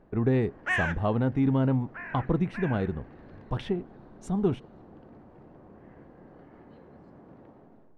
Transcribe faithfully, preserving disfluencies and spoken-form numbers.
അവരുടെ സംഭാവന തീരുമാനം അപ്രതീക്ഷിതമായിരുന്നു. പക്ഷേ സന്തോഷം.